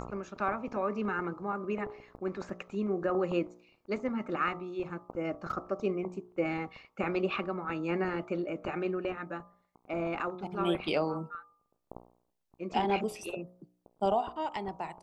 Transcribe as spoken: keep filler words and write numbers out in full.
اصل مش هتعرفي تقعدي مع مجموعة كبيرة وانتوا ساكتين وجو هادي. لازم هتلعبي، هتخططي ان انت تعملي حاجة معينة، تل- تعملوا لعبة، آه، او تطلعوا فهماكي رحلة مع اه بعض. انت انا بصي بتحبي ايه؟ صراحة انا بعتبر